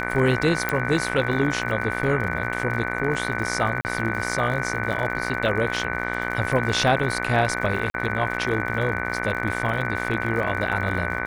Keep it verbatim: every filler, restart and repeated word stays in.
For it is from this revolution of the firmament, from the course of the sun through the signs in the opposite direction, and from the shadows cast by equinoctial gnomes, that we find the figure of the analemma.